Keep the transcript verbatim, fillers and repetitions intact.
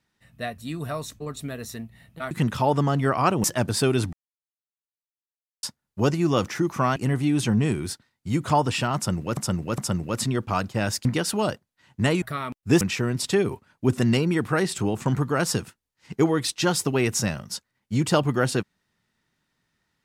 That's U Health Sports Medicine. You can call them on your auto. This episode is whether you love true crime, interviews, or news. You call the shots on what's on what's on what's in your podcast. And guess what? Now you can this insurance too with the Name Your Price tool from Progressive. It works just the way it sounds. You tell Progressive